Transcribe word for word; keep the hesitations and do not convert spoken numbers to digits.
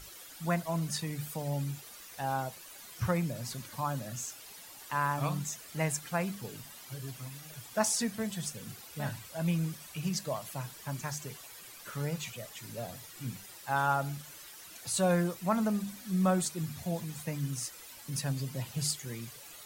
went on to form uh, Primus or Primus and oh. Les Claypool. That's super interesting. Yeah. yeah. I mean, he's got a fa- fantastic career trajectory there. Mm. Um, so one of the m- most important things in terms of the history